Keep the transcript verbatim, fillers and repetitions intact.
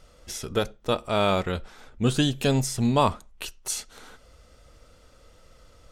Detta är Musikens makt.